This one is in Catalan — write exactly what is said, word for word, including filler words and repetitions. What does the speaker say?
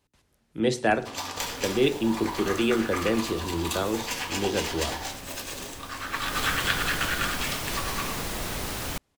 Més tard, també incorporarien tendències musicals més actuals.